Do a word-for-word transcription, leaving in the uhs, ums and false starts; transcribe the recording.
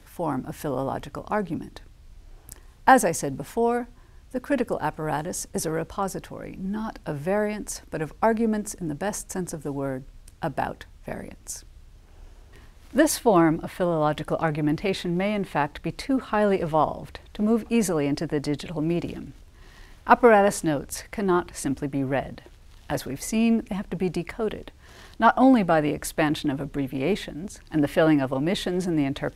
form of philological argument. As I said before, the critical apparatus is a repository, not of variants, but of arguments in the best sense of the word about variants. This form of philological argumentation may in fact be too highly evolved to move easily into the digital medium. Apparatus notes cannot simply be read. As we've seen, they have to be decoded, not only by the expansion of abbreviations and the filling of omissions in the interpretation